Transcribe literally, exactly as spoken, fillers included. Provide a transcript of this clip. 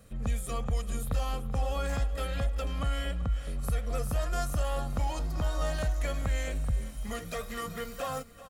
Не забудь с тобой, это лето мы. За глаза назад будут малолетками. Мы так любим танцы.